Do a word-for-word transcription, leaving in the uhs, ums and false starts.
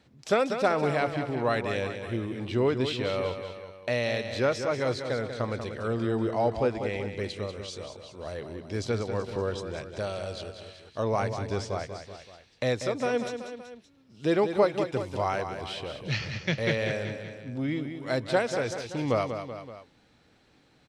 tons of time we have people write in who enjoy the show, and just like I was kind of commenting earlier, we all play the game based on ourselves, right? We, this doesn't work for us, and that does, or our likes and dislikes. And sometimes they don't quite get the vibe of the show. And we, at Giant Size Team Up,